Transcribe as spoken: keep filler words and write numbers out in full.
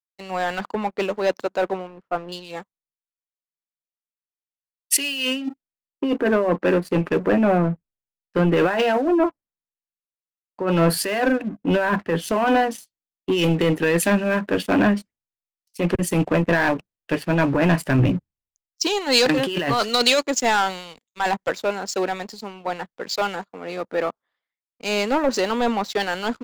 nueva, no es como que los voy a tratar como mi familia. Sí, sí, pero, pero siempre es bueno donde vaya uno, conocer nuevas personas y en- dentro de esas nuevas personas siempre se encuentra personas buenas también, Sí, no digo que, no, tranquilas. no digo que sean malas personas, seguramente son buenas personas, como digo, pero eh, no lo sé, no me emociona, no es